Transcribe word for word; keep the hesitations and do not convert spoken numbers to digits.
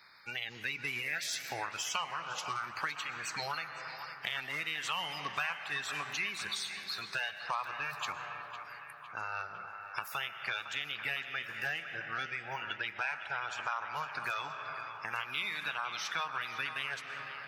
And then V B S for the summer, that's what I'm preaching this morning, and it is on the baptism of Jesus. Isn't that providential? Uh, I think uh, Jenny gave me the date that Ruby wanted to be baptized about a month ago, and I knew that I was covering V B S.